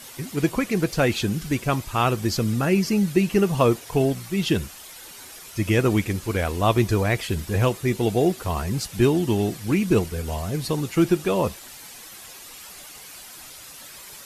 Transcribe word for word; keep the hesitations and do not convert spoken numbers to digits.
with a quick invitation to become part of this amazing beacon of hope called Vision. Together we can put our love into action to help people of all kinds build or rebuild their lives on the truth of God.